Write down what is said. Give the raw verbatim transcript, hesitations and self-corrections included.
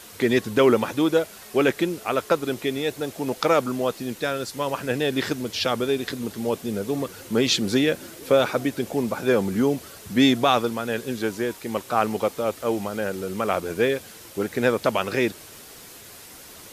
امكانيات الدوله محدوده، ولكن على قدر امكانياتنا نكونوا قراب للمواطنين نتاعنا، نسمعوا احنا هنا لخدمه الشعب هذا، لخدمه المواطنين هذوما ماهيش مزيه، فحبيت نكون بحذاهم اليوم ببعض معناها الانجازات كما القاعه المغطاه او معناها الملعب هذايا، ولكن هذا طبعا غير